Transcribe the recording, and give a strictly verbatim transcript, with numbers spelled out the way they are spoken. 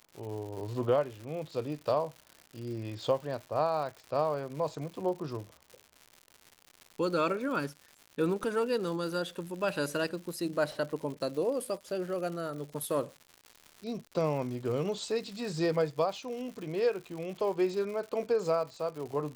o- os lugares juntos ali e tal. E sofrem ataques e tal. É- nossa, é muito louco o jogo. Pô, da hora demais. Eu nunca joguei não, mas eu acho que eu vou baixar. Será que eu consigo baixar pro computador ou só consigo jogar na- no console? Então, amigão, eu não sei te dizer, mas baixa o um primeiro, que o um talvez ele não é tão pesado, sabe? Agora o